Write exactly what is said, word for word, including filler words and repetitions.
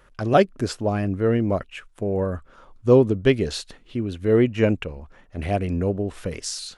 I liked this lion very much, for, though the biggest, he was very gentle and had a noble face.